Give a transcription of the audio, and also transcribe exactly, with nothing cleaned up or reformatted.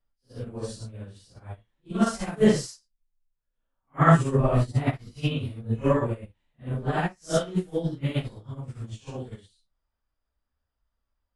said a voice on the other side. "He must have this." Arms were about his neck, detaining him in the doorway, and a black, suddenly folded mantle hung from his shoulders.